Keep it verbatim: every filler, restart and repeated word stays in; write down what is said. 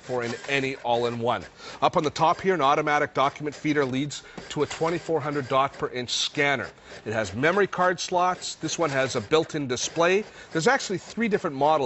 for in any all-in-one. Up on the top here, an automatic document feeder leads to a twenty-four hundred dot per inch scanner. It has memory card slots. This one has a built-in display. There's actually three different models.